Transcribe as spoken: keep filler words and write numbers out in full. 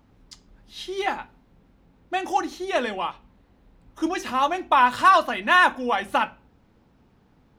เหี้ยแม่งโคตรเหี้ยเลยว่ะคือเมื่อเช้าแม่งปาข้าวใส่หน้ากูไอ้สัตว์